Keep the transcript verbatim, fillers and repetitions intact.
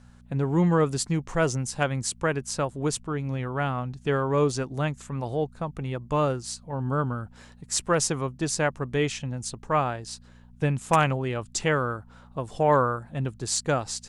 and the rumor of this new presence having spread itself whisperingly around, there arose at length from the whole company a buzz or murmur, expressive of disapprobation and surprise, then finally of terror, of horror, and of disgust.